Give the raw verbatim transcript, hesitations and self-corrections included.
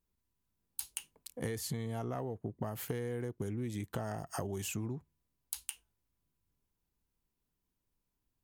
Ẹṣin aláwọ̀ pupa fẹ́ẹ́rẹ́ pẹ̀lú èjìká àwọ̀ èsúrú.